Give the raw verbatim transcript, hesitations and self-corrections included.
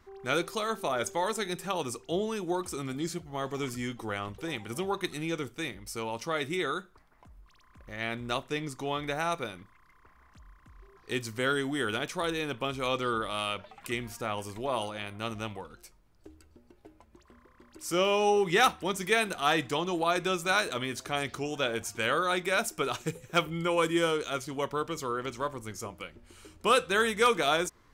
Now to clarify, as far as I can tell, this only works in the New Super Mario Bros. U ground theme. It doesn't work in any other theme, so I'll try it here, and nothing's going to happen. It's very weird. I tried it in a bunch of other uh, game styles as well, and none of them worked. So, yeah, once again, I don't know why it does that. I mean, it's kind of cool that it's there, I guess, but I have no idea as to what purpose or if it's referencing something. But there you go, guys.